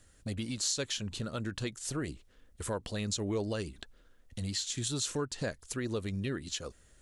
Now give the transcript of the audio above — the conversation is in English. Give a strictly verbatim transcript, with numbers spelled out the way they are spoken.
Maybe each section can undertake three, if our plans are well laid, and each chooses for attack three living near each other.